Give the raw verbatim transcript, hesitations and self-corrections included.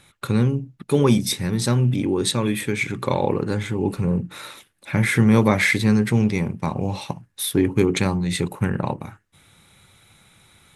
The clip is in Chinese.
可能跟我以前相比，我的效率确实是高了，但是我可能还是没有把时间的重点把握好，所以会有这样的一些困扰吧。